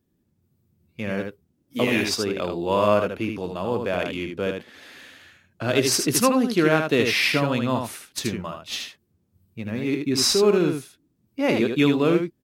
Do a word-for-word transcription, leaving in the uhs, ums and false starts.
You know, obviously a lot of people know about you, but uh, it's it's not like you're out there showing off too much. You know, you, you're sort of, yeah, you're, you're low